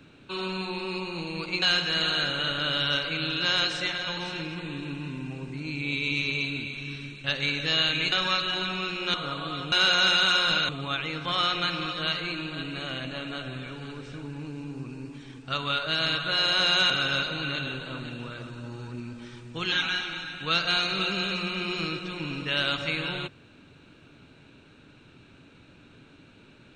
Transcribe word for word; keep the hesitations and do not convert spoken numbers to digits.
إن هذا إلا سحر مبين أإذا متنا وكنا وعظاما أإنا لمبعوثون أو آباؤنا الأولون قل وأنتم داخرون